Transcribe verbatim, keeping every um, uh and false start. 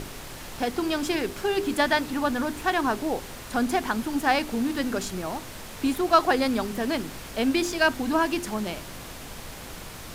대통령실 풀기자단 일원으로 촬영하고 전체 방송사에 공유된 것이며 비속어 관련 영상은 엠비씨가 보도하기 전에